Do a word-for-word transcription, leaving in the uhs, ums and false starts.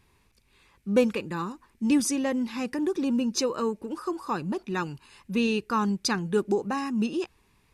Bên cạnh đó, New Zealand hay các nước Liên minh châu Âu cũng không khỏi mất lòng vì còn chẳng được bộ ba Mỹ